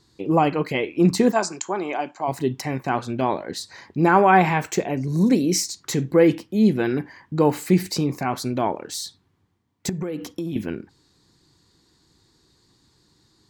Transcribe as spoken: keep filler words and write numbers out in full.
like, okay, in two thousand twenty, I profited ten thousand dollars. Now I have to at least, to break even, go fifteen thousand dollars. To break even.